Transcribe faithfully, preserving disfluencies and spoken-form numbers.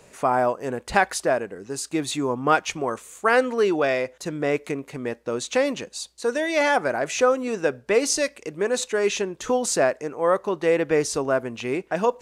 file in a text editor. This gives you a much more friendly way to make and commit those changes. So there you have it. I've shown you the basic administration toolset in Oracle Database eleven G. I hope